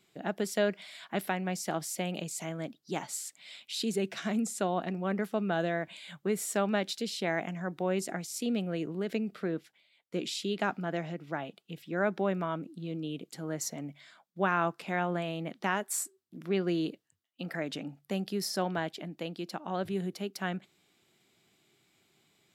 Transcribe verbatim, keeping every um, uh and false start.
episode, I find myself saying a silent yes. She's a kind soul and wonderful mother with so much to share, and her boys are seemingly living proof that she got motherhood right. If you're a boy mom, you need to listen. Wow, Caroline, that's really encouraging. Thank you so much, and thank you to all of you who take time